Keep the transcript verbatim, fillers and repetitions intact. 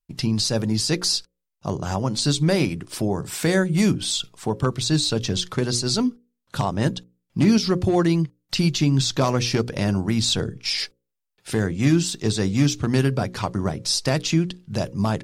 eighteen seventy-six, allowance is made for fair use for purposes such as criticism, comment, news reporting, teaching, scholarship, and research. Fair use is a use permitted by copyright statute that might